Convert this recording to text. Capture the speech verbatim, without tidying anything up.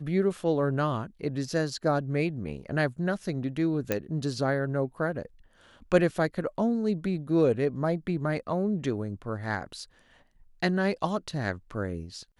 beautiful or not, it is as God made me, and I have nothing to do with it and desire no credit. But if I could only be good, it might be my own doing, perhaps, and I ought to have praise.